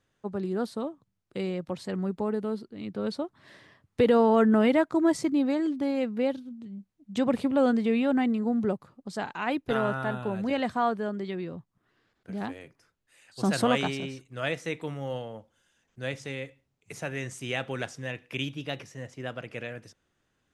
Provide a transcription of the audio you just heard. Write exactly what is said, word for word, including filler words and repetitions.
poco peligroso eh, por ser muy pobre y todo, es- y todo eso, pero no era como ese nivel de ver, yo por ejemplo donde yo vivo no hay ningún blog, o sea, hay, pero están como Ah, muy ya, alejados de donde yo vivo, ¿ya? perfecto. O Son sea, no solo casas. hay, no hay ese como, no hay ese, esa densidad poblacional crítica que se necesita para que realmente...